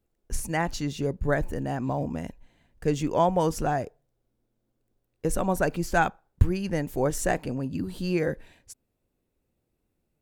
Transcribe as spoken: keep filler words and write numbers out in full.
snatches your breath in that moment, because you almost like, it's almost like you stop breathing for a second when you hear